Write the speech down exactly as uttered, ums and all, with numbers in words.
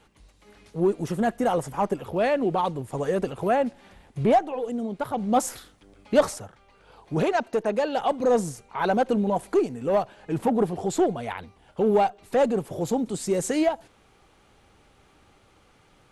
وشفناها كتير على صفحات الاخوان وبعض فضائيات الاخوان بيدعو ان منتخب مصر يخسر. وهنا بتتجلى ابرز علامات المنافقين اللي هو الفجر في الخصومه، يعني هو فاجر في خصومته السياسيه